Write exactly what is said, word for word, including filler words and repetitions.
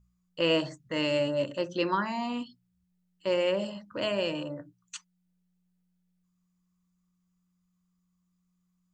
Este, el clima es, es eh,